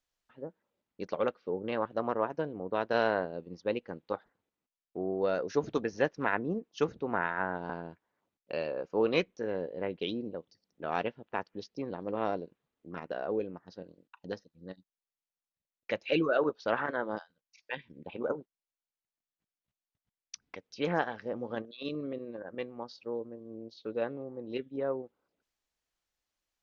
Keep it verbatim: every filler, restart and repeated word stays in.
واحدة يطلعوا لك في أغنية واحدة مرة واحدة. الموضوع ده بالنسبة لي كان تحفة. و- وشفته بالذات مع مين؟ شفته مع آه، في أغنية آه، راجعين، لو تفت... لو عارفها، بتاعت فلسطين اللي عملوها ل- مع ده أول ما حصل الأحداث اللي هناك. كانت حلوة قوي بصراحة. أنا ما مش فاهم، ده حلو قوي. كانت فيها أغ- مغنيين من من مصر ومن السودان ومن ليبيا و...